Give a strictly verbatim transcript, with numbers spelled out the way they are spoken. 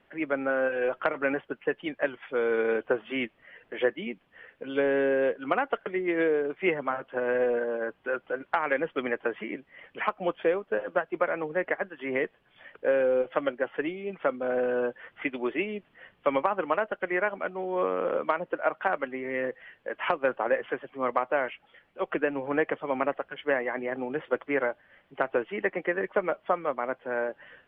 تقريبا قرب لنسبة ثلاثين ألف تسجيل جديد. المناطق اللي فيها معناتها اعلى نسبه من التسجيل الحق متفاوته، باعتبار انه هناك عده جهات، فما القصرين، فما سيدي بوزيد، فما بعض المناطق اللي رغم انه معناتها الارقام اللي تحضرت على اساس ألفين وأربعة عشر تاكد انه هناك فما مناطق اشباه، يعني انه نسبه كبيره نتاع التسجيل، لكن كذلك فما فما معناتها